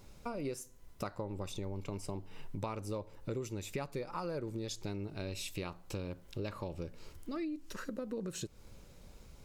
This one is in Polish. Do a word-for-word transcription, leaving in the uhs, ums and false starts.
a jest taką właśnie łączącą bardzo różne światy, ale również ten świat lechowy. No i to chyba byłoby wszystko.